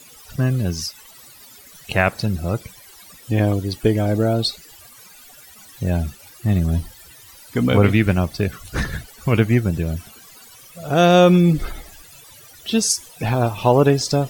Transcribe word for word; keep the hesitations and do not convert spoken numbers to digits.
as Captain Hook. Yeah, with his big eyebrows. Yeah. Anyway, good movie. What have you been up to? What have you been doing? Um, just uh, holiday stuff.